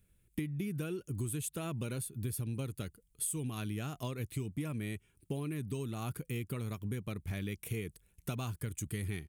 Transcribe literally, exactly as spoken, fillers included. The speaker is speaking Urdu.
ٹڈی دل گزشتہ برس دسمبر تک صومالیہ اور ایتھوپیا میں پونے دو لاکھ ایکڑ رقبے پر پھیلے کھیت تباہ کر چکے ہیں۔